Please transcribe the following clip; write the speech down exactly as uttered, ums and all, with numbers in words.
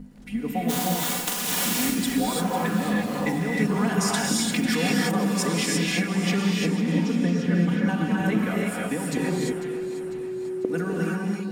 Beautiful reform. Use water and then, and they'll do the rest. We control fertilization, temperature, and all the things you might not even think of. They'll do it. Literally.